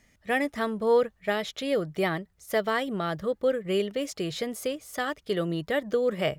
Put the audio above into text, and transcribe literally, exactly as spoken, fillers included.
रणथंभौर राष्ट्रीय उद्यान Sawai Madhopur railway station से सात किलोमीटर दूर है।